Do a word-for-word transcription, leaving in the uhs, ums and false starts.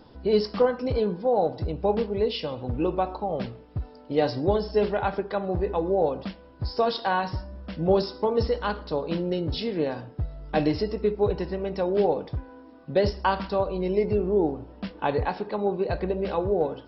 He is currently involved in public relations for Globacom. He has won several African Movie Awards, such as Most Promising Actor in Nigeria at the City People Entertainment Award, Best Actor in a Leading Role at the African Movie Academy Award,